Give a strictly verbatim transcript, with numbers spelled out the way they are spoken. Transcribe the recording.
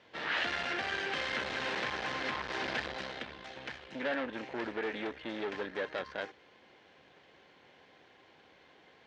ګران اوریدونکو د رادیو کې یو ځل بیا تاسو